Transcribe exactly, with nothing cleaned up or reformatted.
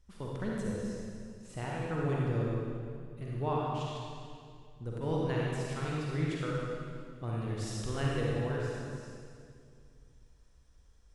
For Princess sat at her window and watched the bold knights trying to reach her on their splendid horses.